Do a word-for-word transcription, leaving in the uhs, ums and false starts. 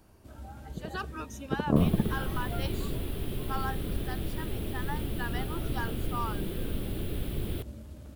Això és aproximadament el mateix que la distància mitjana entre Venus i el Sol.